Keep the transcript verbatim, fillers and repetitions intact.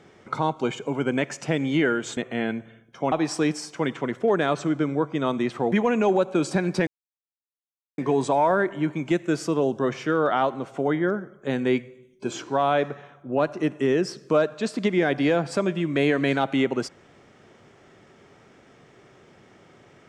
accomplished over the next ten years, and twenty, obviously it's twenty twenty-four now, so we've been working on these for a while. If you want to know what those ten and ten goals are, you can get this little brochure out in the foyer, and they describe what it is. But just to give you an idea, some of you may or may not be able to